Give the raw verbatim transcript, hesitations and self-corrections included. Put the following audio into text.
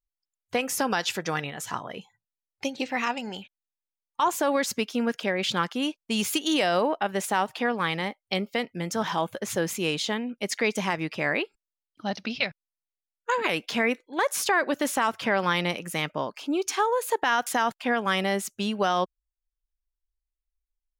Thanks so much for joining us, Holly. Thank you for having me. Also, we're speaking with Carrie Schnake, the C E O of the South Carolina Infant Mental Health Association. It's great to have you, Carrie. Glad to be here. All right, Carrie, let's start with the South Carolina example. Can you tell us about South Carolina's Be Well?